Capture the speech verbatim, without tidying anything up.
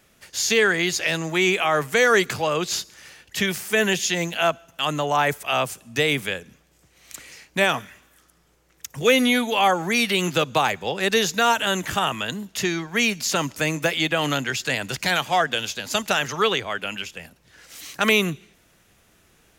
series, and we are very close to finishing up on the life of David. Now, when you are reading the Bible, it is not uncommon to read something that you don't understand. It's kind of hard to understand, sometimes really hard to understand. I mean,